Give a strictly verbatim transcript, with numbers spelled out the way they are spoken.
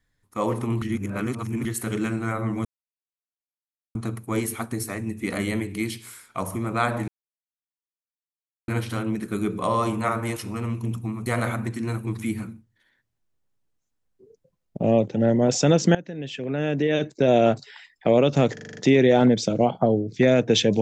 فقلت ممكن يجي الطريقة في ممكن استغلها ان انا اعمل مرتب كويس حتى يساعدني في ايام الجيش او فيما بعد ان انا اشتغل ميديكال ريب. اه أي نعم، هي شغلانه ممكن تكون ممتعه، انا حبيت ان انا اكون فيها. اه تمام. بس انا سمعت ان الشغلانه ديت آه، حواراتها كتير يعني بصراحه، وفيها تشابه